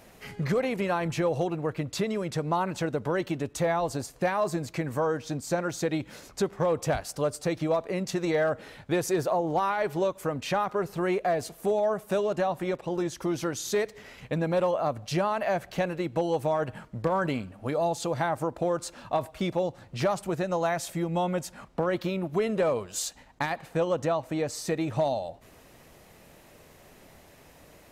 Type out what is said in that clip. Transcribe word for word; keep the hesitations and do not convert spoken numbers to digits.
Good evening, I'm Joe Holden. We're continuing to monitor the breaking details as thousands converged in Center City to protest. Let's take you up into the air. This is a live look from Chopper three as four Philadelphia police cruisers sit in the middle of John F. Kennedy Boulevard burning. We also have reports of people just within the last few moments breaking windows at Philadelphia City Hall.